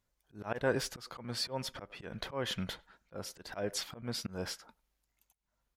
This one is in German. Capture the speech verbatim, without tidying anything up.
Leider ist das Kommissionspapier enttäuschend, da es Details vermissen lässt.